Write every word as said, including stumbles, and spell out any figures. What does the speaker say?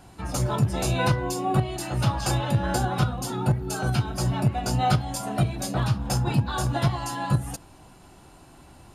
So come to you with his own true. It's time to happiness, and even now we are blessed.